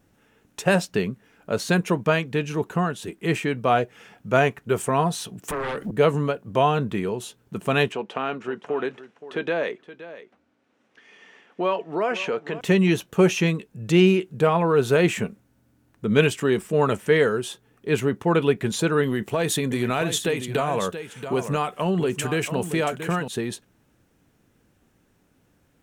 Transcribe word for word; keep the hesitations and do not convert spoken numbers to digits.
testing a central bank digital currency issued by Banque de France for government bond deals, the Financial Times reported today. Well, Russia continues pushing de-dollarization. The Ministry of Foreign Affairs is reportedly considering replacing the United States dollar with not only traditional fiat currencies,